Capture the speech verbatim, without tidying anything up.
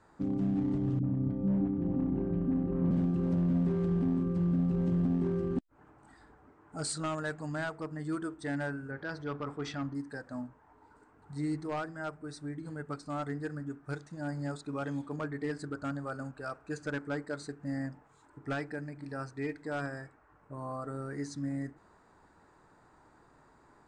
अस्सलाम वालेकुम, मैं आपको अपने यूट्यूब चैनल लेटेस्ट जॉब पर खुश आमदीद कहता हूँ जी। तो आज मैं आपको इस वीडियो में पाकिस्तान रेंजर में जो भर्तियाँ आई हैं उसके बारे में मुकम्मल डिटेल से बताने वाला हूँ कि आप किस तरह अप्लाई कर सकते हैं, अप्लाई करने की लास्ट डेट क्या है और इसमें